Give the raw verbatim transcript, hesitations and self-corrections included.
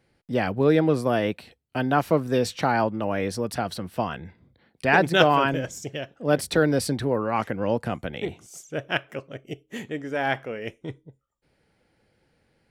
Yeah, William was like, enough of this child noise. Let's have some fun. Dad's enough gone. Of this, yeah. Let's turn this into a rock and roll company. Exactly. Exactly.